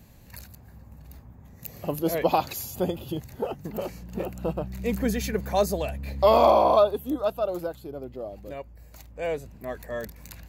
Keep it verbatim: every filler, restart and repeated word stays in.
of this right. box. Thank you. Inquisition of Kozilek. Oh, if you, I thought it was actually another draw. But. Nope, that was an art card.